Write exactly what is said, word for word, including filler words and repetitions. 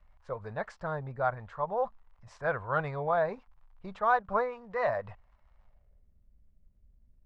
So the next time he got in trouble, instead of running away, he tried playing dead.